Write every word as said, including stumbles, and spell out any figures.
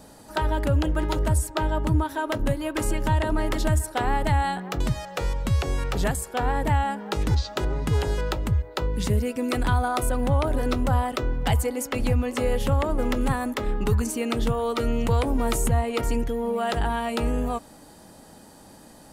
Қаға көңіл бұлбұл таспаға, бұл махаббат біле білсе қарамайды жасқа да, жасқа да. Жүрегімнен ала алсаң орын бар, қателеспеге мүлде жолымнан. Бүгін сенің жолың болмаса, ертең туар айың.